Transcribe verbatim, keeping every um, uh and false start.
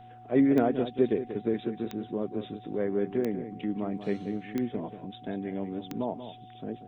I, you know, I just did it because they said, this is what, this is the way we're doing it. Do you mind taking your shoes off and standing on this moss? So